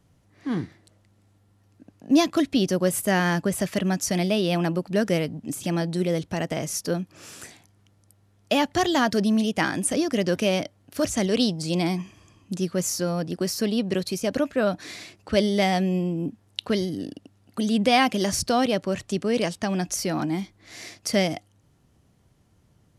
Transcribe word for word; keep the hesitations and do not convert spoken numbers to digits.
Mm. Mi ha colpito questa, questa affermazione. Lei è una book blogger, si chiama Giulia del Paratesto, e ha parlato di militanza. Io credo che forse all'origine di questo, di questo libro ci sia proprio quel, quel, quell'idea che la storia porti poi in realtà un'azione. Cioè,